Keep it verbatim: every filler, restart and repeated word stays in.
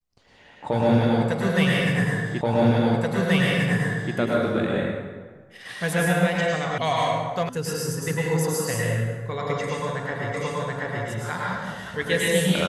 E tá tudo Como, bem. e tá tudo bem. E tá tudo bem. E tá tudo bem. Mas ela vai te falar, ó, toma, seu, você derrubou seu cérebro, coloca de volta na cabeça, de volta na cabeça, tá? Porque assim,